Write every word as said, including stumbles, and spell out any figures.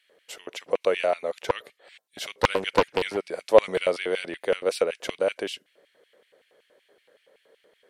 csapatai állnak csak, és ott rengeteg pénzet, hát valamire azért verjük el, veszel egy csodát, és